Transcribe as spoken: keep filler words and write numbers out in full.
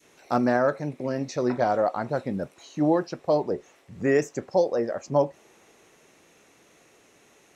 American blend chili powder. I'm talking the pure chipotle. This chipotles are smoked